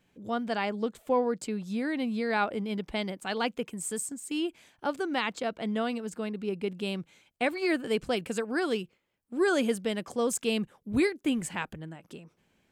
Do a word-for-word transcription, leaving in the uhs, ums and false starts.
one that I looked forward to year in and year out in Independence. I liked the consistency of the matchup and knowing it was going to be a good game every year that they played, because it really, really has been a close game. Weird things happen in that game.